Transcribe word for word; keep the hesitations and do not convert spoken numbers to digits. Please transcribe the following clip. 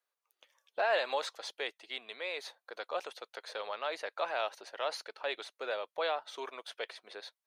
Lääne-Moskvas peeti kinni mees, keda kahtlustatakse oma naise kaheaastase rasket haigust põdeva poja surnuks peksmises.